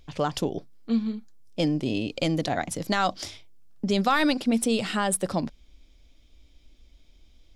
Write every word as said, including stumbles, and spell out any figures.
at all, at all mm-hmm. in the in the directive. Now, the Environment Committee has the comp.